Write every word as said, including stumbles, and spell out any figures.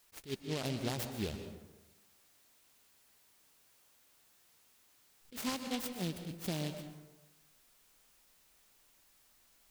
Steht nur ein Glas Bier. Ich habe das Geld gezählt.